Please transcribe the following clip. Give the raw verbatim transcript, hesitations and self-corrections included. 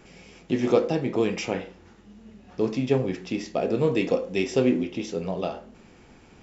if you got time you go and try roti john with cheese but I don't know they got they serve it with cheese or not lah